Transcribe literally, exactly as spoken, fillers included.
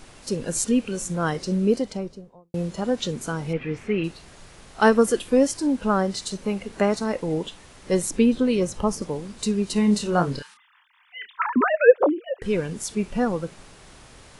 A sleepless night and meditating on the intelligence I had received, I was at first inclined to think that I ought, as speedily as possible, to return to London. Appearance repelled the